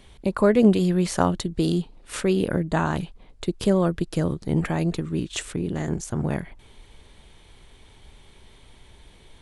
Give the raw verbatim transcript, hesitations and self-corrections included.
Accordingly, he resolved to be free or die, to kill or be killed in trying to reach free land somewhere.